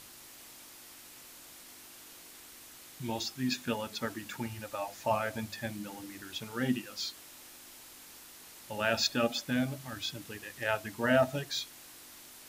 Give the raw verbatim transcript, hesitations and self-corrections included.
Most of these fillets are between about five and ten millimeters in radius. The last steps then are simply to add the graphics,